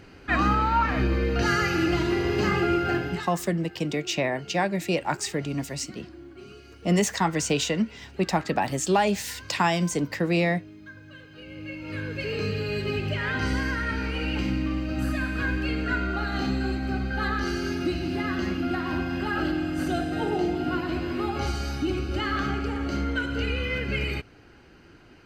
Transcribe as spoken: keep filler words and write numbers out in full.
Halford Mackinder Chair of Geography at Oxford University. In this conversation, we talked about his life, times, and career.